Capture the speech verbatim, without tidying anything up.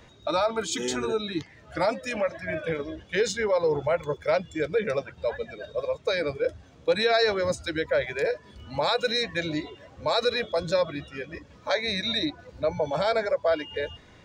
ಅದಾದಮೇಲೆ ಶಿಕ್ಷಣದಲ್ಲಿ ಕ್ರಾಂತಿ ಮಾಡ್ತೀವಿ ಅಂತ ಹೇಳಿದ್ರು. ಕೇಜ್ರಿವಾಲ್ ಅವರು ಮಾಡಿರೋ ಕ್ರಾಂತಿಯನ್ನು ಹೇಳೋದಕ್ಕೆ ನಾವು ಬಂದಿರೋದು. ಅದರ ಅರ್ಥ ಏನಂದರೆ ಪರ್ಯಾಯ ವ್ಯವಸ್ಥೆ ಬೇಕಾಗಿದೆ. ಮಾದರಿ ಡೆಲ್ಲಿ, ಮಾದರಿ ಪಂಜಾಬ್ ರೀತಿಯಲ್ಲಿ. ಹಾಗೆ ಇಲ್ಲಿ ನಮ್ಮ ಮಹಾನಗರ ಪಾಲಿಕೆ